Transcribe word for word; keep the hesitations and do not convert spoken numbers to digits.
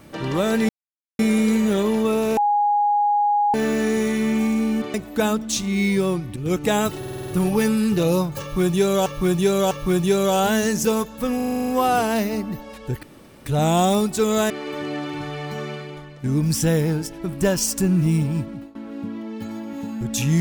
running away. Like Grouchy, look out the window with your with your with your eyes open wide. The clouds are right, doom sails of destiny, but you